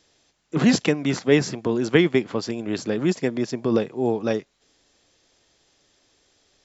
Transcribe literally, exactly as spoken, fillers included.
risk can be very simple. It's very vague for saying risk. Like risk can be simple, like oh, like